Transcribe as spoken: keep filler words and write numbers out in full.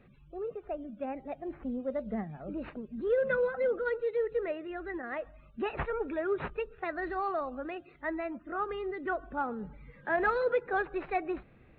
You mean to say you daren't let them see you with a girl? Listen, do you know what they were going to do to me the other night? Get some glue, stick feathers all over me, and then throw me in the duck pond. And all because they said this